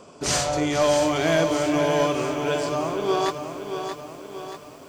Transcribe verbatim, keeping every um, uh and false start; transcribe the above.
ابن الرضا